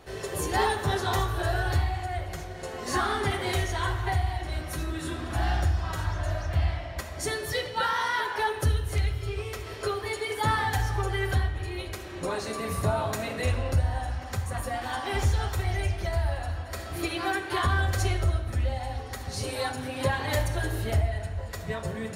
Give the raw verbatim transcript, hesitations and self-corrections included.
Si l'autre j'en ferais, j'en ai déjà fait, mais toujours me parlerai. Je ne suis pas comme toutes ces filles, qui ont des visages, qui ont des habits. Moi j'ai des formes et des rondeurs, ça sert à réchauffer les cœurs. Vivre un quartier populaire, j'ai appris à être fier, bien plus